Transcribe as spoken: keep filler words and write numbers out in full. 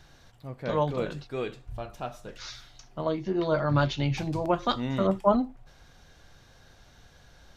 Okay, They're all good, good, good, fantastic. I like to let our imagination go with it mm. for the fun.